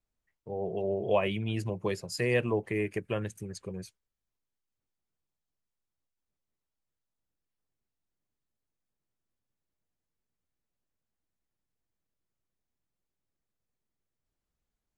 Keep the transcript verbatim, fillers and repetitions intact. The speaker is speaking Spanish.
O, o, o ahí mismo puedes hacerlo. ¿Qué, qué planes tienes con eso?